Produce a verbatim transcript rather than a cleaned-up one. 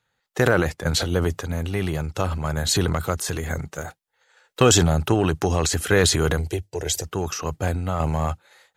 Terälehtensä levittäneen liljan tahmainen silmä katseli häntä. Toisinaan tuuli puhalsi freesioiden pippurista tuoksua päin naamaa